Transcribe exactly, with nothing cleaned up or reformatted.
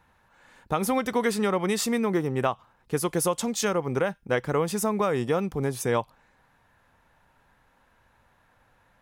방송을 듣고 계신 여러분이 시민 농객입니다. 계속해서 청취자 여러분들의 날카로운 시선과 의견 보내주세요.